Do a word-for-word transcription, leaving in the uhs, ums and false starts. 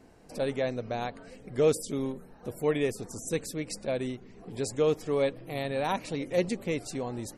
Study guide in the back. It goes through the forty days, so it's a six-week study. You just go through it, and it actually educates you on these